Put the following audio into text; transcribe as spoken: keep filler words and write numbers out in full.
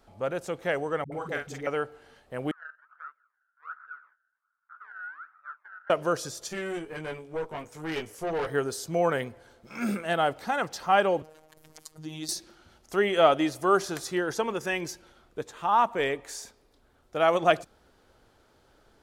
But it's okay. We're going to work at it together. And we up verses two and then work on three and four here this morning. And I've kind of titled these three uh, these verses here, some of the things, the topics that I would like to.